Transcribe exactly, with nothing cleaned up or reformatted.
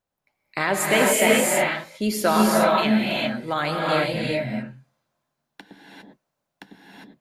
As they sat, he saw her hand lying near him.